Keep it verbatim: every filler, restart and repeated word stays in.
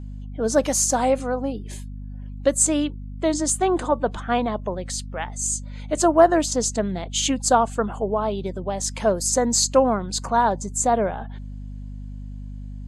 It was like a sigh of relief. But see, there's this thing called the Pineapple Express. It's a weather system that shoots off from Hawaii to the west coast, sends storms, clouds, et cetera.